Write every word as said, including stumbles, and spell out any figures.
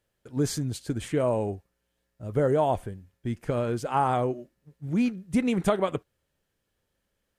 listens to the show uh, very often because uh, we didn't even talk about the